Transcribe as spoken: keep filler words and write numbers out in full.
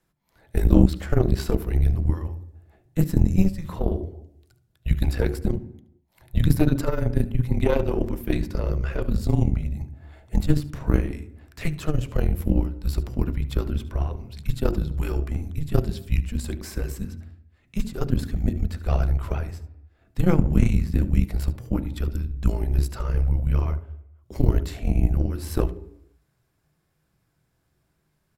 and those currently suffering in the world. It's an easy call. You can text them. You can set a time that you can gather over FaceTime, have a Zoom meeting, and just pray. Take turns praying for the support of each other's problems, each other's well-being, each other's future successes, each other's commitment to God and Christ. There are ways that we can support each other during this time where we are quarantined or self